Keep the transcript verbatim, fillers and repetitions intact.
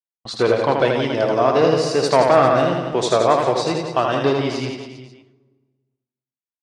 de la compagnie néerlandaise s'estompant en Inde pour se renforcer en Indonésie.